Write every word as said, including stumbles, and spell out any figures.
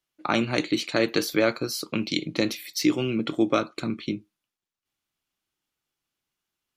Einheitlichkeit des Werkes und die Identifizierung mit Robert Campin.